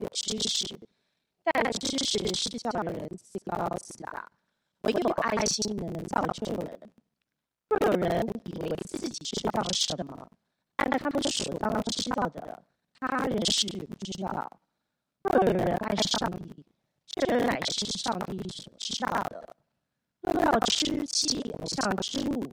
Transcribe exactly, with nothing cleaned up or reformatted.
有知识，但知识是叫人自高自大，唯有爱心能造就人。若有人以为自己知道什么，按他们所当知道的，他人是不知道。若有人爱上帝，这人乃是上帝所知道的。若要吃祭偶像之物，